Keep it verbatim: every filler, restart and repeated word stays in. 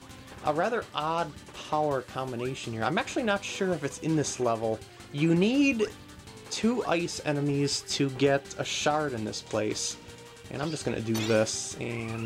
a rather odd power combination here. I'm actually not sure if it's in this level. You need two ice enemies to get a shard in this place. And I'm just going to do this, and